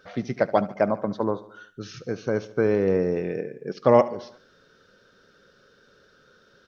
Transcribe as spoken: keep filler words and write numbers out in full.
física cuántica no tan solo es, es este, scroll,